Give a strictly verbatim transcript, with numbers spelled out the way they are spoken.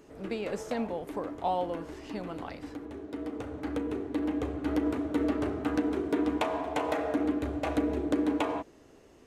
be a symbol for all of human life.